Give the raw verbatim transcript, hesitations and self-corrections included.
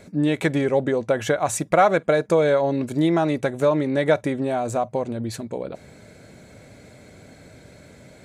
niekedy robil. Takže asi práve preto je on vnímaný tak veľmi negatívne a záporne, by som povedal.